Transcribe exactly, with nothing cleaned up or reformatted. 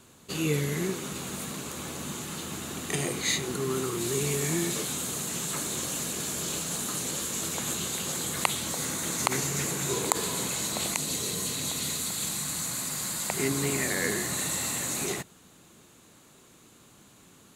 here. Action going on there. In there.